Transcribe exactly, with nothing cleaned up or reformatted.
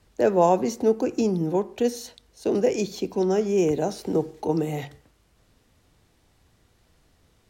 Det var visst noe innvortes som det ikke kunne gjøres noe med.